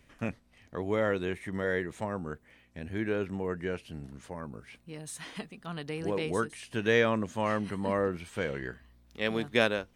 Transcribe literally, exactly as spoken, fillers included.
or where this you married a farmer, and who does more adjusting than farmers? Yes, I think on a daily what basis. What works today on the farm, tomorrow is a failure. And yeah. we've got a